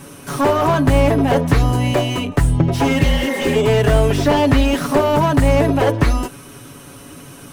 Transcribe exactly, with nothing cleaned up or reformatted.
خانه متوی چراغ روشنی خانه متوی